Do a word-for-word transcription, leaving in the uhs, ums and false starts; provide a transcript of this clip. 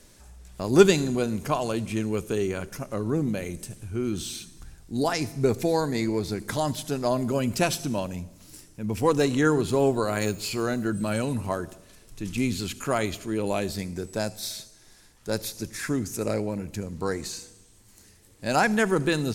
Uh, living in college and with a, a, a roommate whose life before me was a constant ongoing testimony. And before that year was over, I had surrendered my own heart to Jesus Christ, realizing that that's, that's the truth that I wanted to embrace. And I've never been the